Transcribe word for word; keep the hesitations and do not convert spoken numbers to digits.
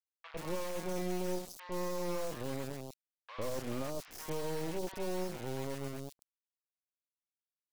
Running forever, but not so little.